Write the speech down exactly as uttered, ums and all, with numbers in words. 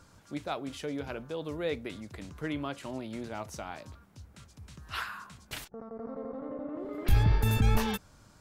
we thought we'd show you how to build a rig that you can pretty much only use outside.